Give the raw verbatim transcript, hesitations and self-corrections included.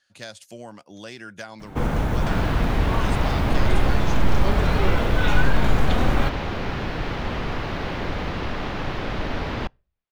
podcast form later down the road.